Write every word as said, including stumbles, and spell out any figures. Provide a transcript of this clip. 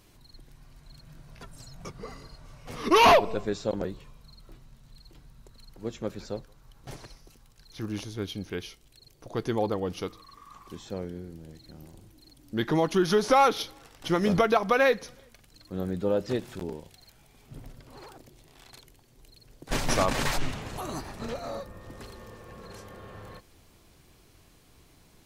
Pourquoi t'as fait ça, Mike? Pourquoi tu m'as fait ça? J'ai voulu juste mettre une flèche. Pourquoi t'es mort d'un one shot? T'es sérieux, mec hein. Mais comment tu veux que je sache? Tu m'as mis ah. une balle d'arbalète. Oh non mais dans la tête, toi. Ça.